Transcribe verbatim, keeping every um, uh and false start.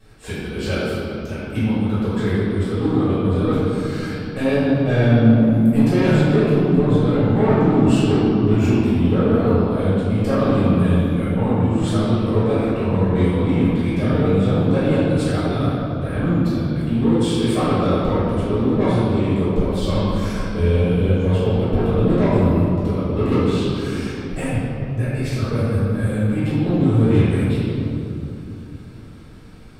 vinden we zelf. En iemand moet dat ook zeggen, dus dat doen we dat maar zelf. En um, in twintig dertien was er een More Blues bezoek hier, wel, uit Italië. En uh, More Blues bestaat uit Roberto Morbioli op de gitaar, en Daniele Scala, Hammond, keyboards, Stefano Della Porta speelde de bas en Diego Pozzo uh, was op de potten en de ballen, terwijl de drums. En dat is toch wel een, een beetje een ondergewaardeerd beetje.